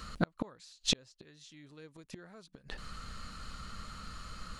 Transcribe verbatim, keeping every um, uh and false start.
Of course, just as you live with your husband.